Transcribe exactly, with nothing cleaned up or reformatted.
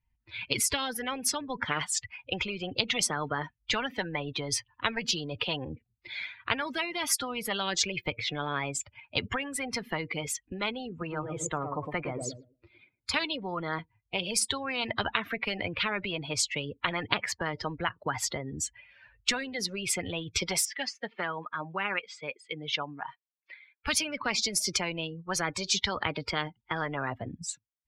It stars an ensemble cast including Idris Elba, Jonathan Majors and Regina King. And although their stories are largely fictionalised, it brings into focus many real historical figures. Tony Warner, a historian of African and Caribbean history and an expert on black westerns, joined us recently to discuss the film and where it sits in the genre. Putting the questions to Tony was our digital editor, Eleanor Evans.